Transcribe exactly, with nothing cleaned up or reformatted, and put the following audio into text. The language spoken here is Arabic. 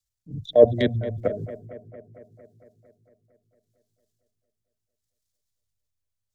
صعب جدا فعلا.